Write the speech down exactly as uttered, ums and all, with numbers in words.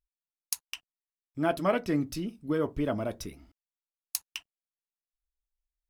Ng'at marateng' ti gweyo opira marateng'.